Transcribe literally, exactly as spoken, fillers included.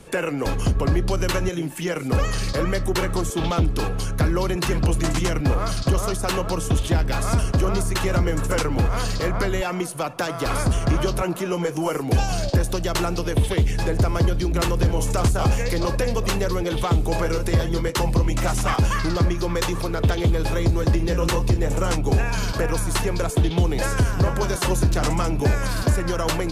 eterno. Por mí puede venir el infierno. Él me cubre con su manto, calor en tiempos de invierno. Yo soy sano por sus llagas, yo ni siquiera me enfermo. Él pelea mis batallas y yo tranquilo me duermo. Te estoy hablando de fe, del tamaño de un grano de mostaza. Que no tengo dinero en el banco, pero este año me compro mi casa. Un amigo me dijo, Natán, en el reino el dinero no tiene rango, pero si siembras limones no puedes cosechar mango. Señor, aumenta